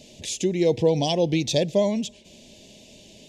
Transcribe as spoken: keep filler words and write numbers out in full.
Studio Pro Model Beats headphones.